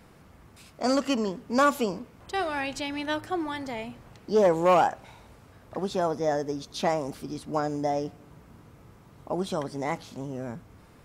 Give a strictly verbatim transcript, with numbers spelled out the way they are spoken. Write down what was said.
And look at me, nothing. Don't worry, Jamie, they'll come one day. Yeah, right. I wish I was out of these chains for just one day. I wish I was an action hero.